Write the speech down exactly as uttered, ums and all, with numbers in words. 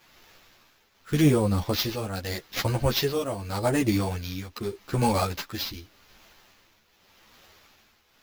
降るような星空で、その星空を流れるようにゆく雲が美しい。